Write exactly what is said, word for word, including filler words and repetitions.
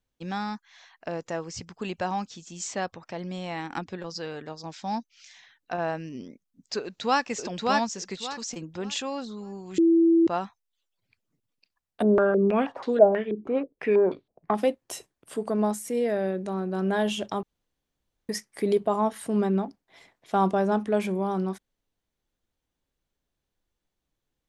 les mains. Heu, tu as aussi beaucoup les parents qui disent ça pour calmer, heu, un peu leurs, heu, leurs enfants. Hem, to toi, qu'est-ce que tu en penses? Est-ce que tu trouves que c'est une bonne chose ou pas? Heu, moi, je trouve la vérité que, en fait, faut commencer, heu, d'un d'un âge un peu ce que les parents font maintenant. Enfin, par exemple, là, je vois un enfant